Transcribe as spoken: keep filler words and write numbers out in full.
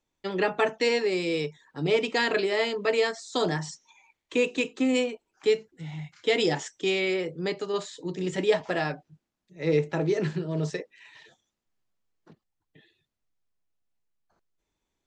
en gran parte de América, en realidad en varias zonas. ¿Qué, qué, qué, qué, qué harías? ¿Qué métodos utilizarías para eh, estar bien? O no sé.